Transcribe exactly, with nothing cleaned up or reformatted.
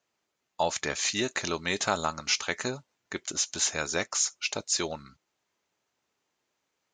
Auf der vier Kilometer langen Strecke gibt es bisher sechs Stationen.